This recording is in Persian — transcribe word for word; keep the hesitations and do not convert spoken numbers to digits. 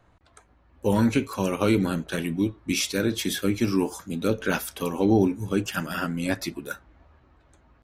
با آنکه کارهای مهمتری بود، بیشتر چیزهایی که رخ میداد رفتارها و الگوهای کم اهمیتی بودند.